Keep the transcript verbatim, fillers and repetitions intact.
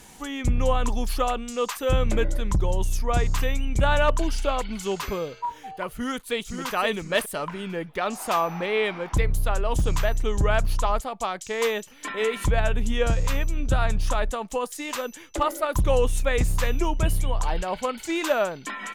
Stream nur ein Rufschaden-Nutte mit dem Ghostwriting deiner Buchstabensuppe. Da fühlt sich mit deinem Messer wie eine ganze Armee, mit dem Style aus dem Battle-Rap-Starter-Paket. Ich werde hier eben dein Scheitern forcieren, passt als Ghostface, denn du bist nur einer von vielen.